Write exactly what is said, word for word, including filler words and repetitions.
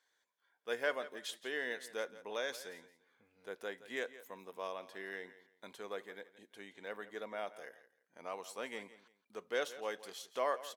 They haven't experienced that blessing that they get from the volunteering until they can, until you can ever get them out there. And I was thinking the best way to start